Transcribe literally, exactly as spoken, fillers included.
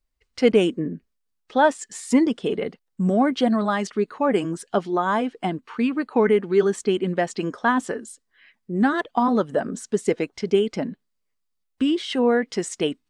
to Dayton, plus syndicated, more generalized recordings of live and pre-recorded real estate investing classes, not all of them specific to Dayton. Be sure to stay